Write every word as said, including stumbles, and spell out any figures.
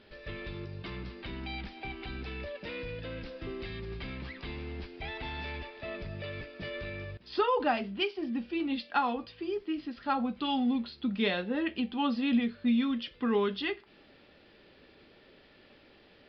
So guys, this is the finished outfit. This is how it all looks together. It was really a huge project.